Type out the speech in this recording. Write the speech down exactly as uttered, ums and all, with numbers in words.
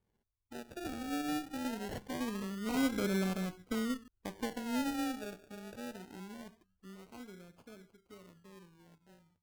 Laco mo ma obedo larab piny oketo nyime i wi tandera i ot omako odilo acel ki pyera aboro i wi aboro.